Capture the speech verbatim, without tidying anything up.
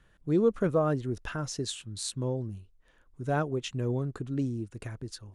We were provided with passes from Smolny, without which no one could leave the capital.